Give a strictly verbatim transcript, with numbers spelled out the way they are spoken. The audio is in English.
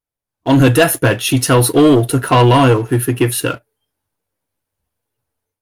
On her deathbed she tells all to Carlisle, who forgives her.